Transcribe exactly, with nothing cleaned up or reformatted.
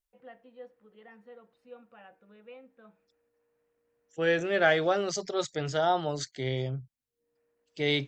platillos pudieran ser opción para tu evento? Pues mira, igual nosotros pensábamos que, que